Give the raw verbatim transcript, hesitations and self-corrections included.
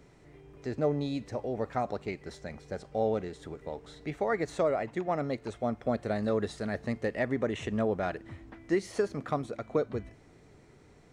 There's no need to overcomplicate this thing. That's all it is to it, folks. Before I get started, I do want to make this one point that I noticed, and I think that everybody should know about it. This system comes equipped with